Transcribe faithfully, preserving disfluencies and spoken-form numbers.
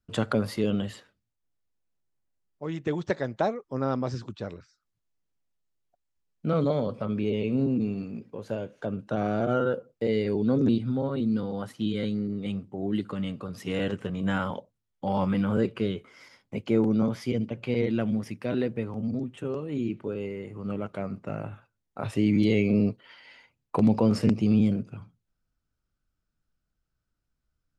muchas canciones. Oye, ¿te gusta cantar o nada más escucharlas? No, no, también, o sea, cantar eh, uno mismo y no así en, en público, ni en concierto, ni nada. O, o a menos de que, de que uno sienta que la música le pegó mucho y pues uno la canta así bien como con sentimiento.